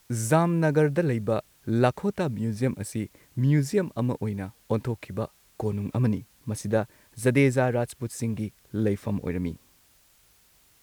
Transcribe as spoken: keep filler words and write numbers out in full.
ꯖꯥꯝꯅꯒꯔꯗ ꯂꯩꯕ ꯂꯈꯣꯇꯥ ꯃ꯭ꯌꯨꯖꯤꯌꯝ ꯑꯁꯤ ꯃ꯭ꯌꯨꯖꯤꯌꯝ ꯑꯃ ꯑꯣꯏꯅ ꯑꯣꯟꯊꯣꯛꯈꯤꯕ ꯀꯣꯅꯨꯡ ꯑꯃꯅꯤ, ꯃꯁꯤꯗ ꯖꯗꯦꯖꯥ ꯔꯥꯖꯄꯨꯠꯁꯤꯡꯒꯤ ꯂꯩꯐꯝ ꯑꯣꯏꯔꯝꯃꯤ꯫